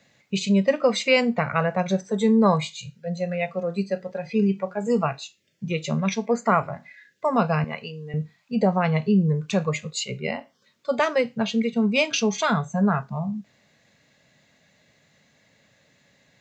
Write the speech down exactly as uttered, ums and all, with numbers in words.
Jeśli nie tylko w święta, ale także w codzienności będziemy jako rodzice potrafili pokazywać dzieciom naszą postawę, pomagania innym i dawania innym czegoś od siebie, to damy naszym dzieciom większą szansę na to,